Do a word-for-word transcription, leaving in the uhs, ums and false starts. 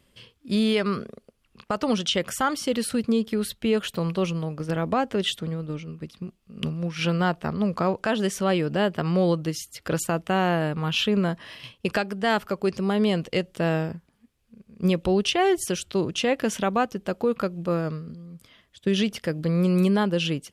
И потом уже человек сам себе рисует некий успех, что он должен много зарабатывать, что у него должен быть ну, муж, жена, там, ну, каждый свое, да, там, молодость, красота, машина. И когда в какой-то момент это не получается, что у человека срабатывает такое, как бы, что и жить как бы не, не надо жить.